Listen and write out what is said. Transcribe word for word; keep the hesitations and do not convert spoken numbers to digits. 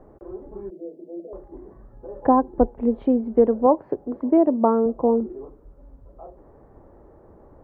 Как подключить Sberbox к Сбербанку?